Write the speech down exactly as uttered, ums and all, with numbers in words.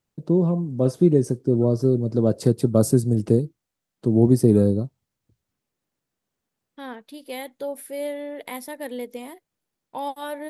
तो हम बस भी ले सकते हैं वहाँ से, मतलब अच्छे अच्छे बसेस मिलते हैं, तो वो भी सही रहेगा। हाँ ठीक है, तो फिर ऐसा कर लेते हैं। और